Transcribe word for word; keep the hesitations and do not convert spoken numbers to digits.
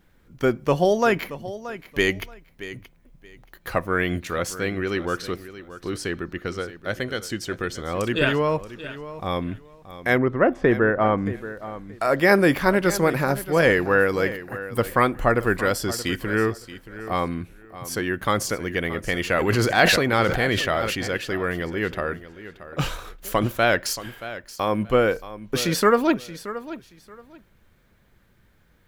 The the whole like the whole like big big big covering dress thing really works with Blue Saber because I, I think that suits her personality pretty well. Um, and with Red Saber, um, again they kind of just went halfway, where like the front part of her dress is see through. Um, so you're constantly getting a panty shot, which is actually not a panty shot. She's actually wearing a leotard. Fun facts. Um, but she's sort of like she's sort of like she's sort of like.